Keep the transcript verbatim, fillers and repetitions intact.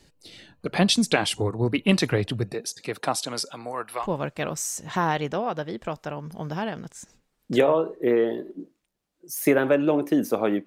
The Pensions Dashboard will be integrated with this to give customers a more advanced... Påverkar oss här idag där vi pratar om, om det här ämnet? Ja, eh, sedan väldigt lång tid så har ju